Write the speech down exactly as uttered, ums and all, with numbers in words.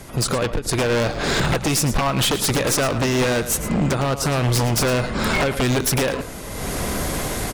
And Scotty put together a decent partnership to get us out the uh, the hard times, and uh, hopefully look to get